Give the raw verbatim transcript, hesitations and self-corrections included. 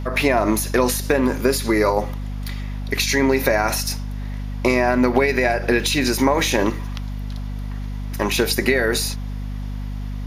R P Ms, it'll spin this wheel extremely fast, and the way that it achieves its motion and shifts the gears